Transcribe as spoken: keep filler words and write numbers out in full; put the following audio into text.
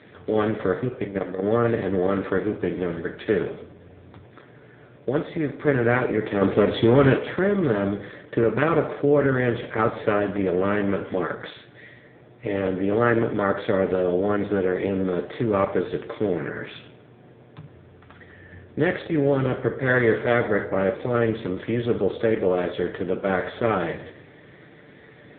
one for hooping number one and one for hooping number two. Once you've printed out your templates, you want to trim them to about a quarter inch outside the alignment marks. And the alignment marks are the ones that are in the two opposite corners. Next, you want to prepare your fabric by applying some fusible stabilizer to the back side.